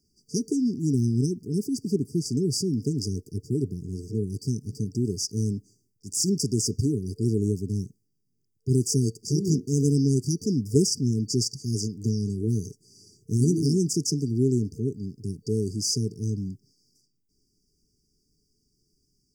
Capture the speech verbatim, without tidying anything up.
how come, you know, when I, when I first became a Christian, there were certain things I, I prayed about, like, Lord, I can't, I can't do this, and it seemed to disappear, like, literally overnight. But it's like, how come, and then I'm like, how come this one just hasn't gone away? And then Alan said something really important that day. He said, um,